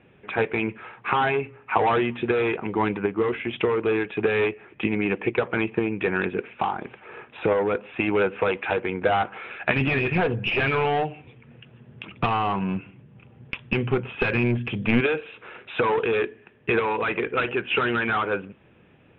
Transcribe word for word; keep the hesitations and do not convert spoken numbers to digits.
typing, "Hi, how are you today? I'm going to the grocery store later today. Do you need me to pick up anything? Dinner is at five." So let's see what it's like typing that. And again, it has general um, input settings to do this. So it it'll like it like it's showing right now. It has